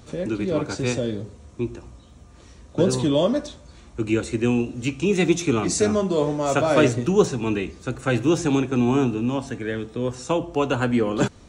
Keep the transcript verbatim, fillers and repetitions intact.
Foi aqui a hora que você saiu. Então. Quantos eu, quilômetros? Eu guio, acho que deu de quinze a vinte quilômetros. E você mandou arrumar a bike? Só que faz duas, mandei. Só que faz duas semanas que eu não ando. Nossa, Guilherme, eu tô só o pó da rabiola.